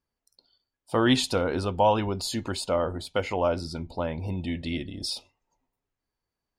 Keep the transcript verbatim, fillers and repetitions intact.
Farishta is a Bollywood superstar who specializes in playing Hindu deities.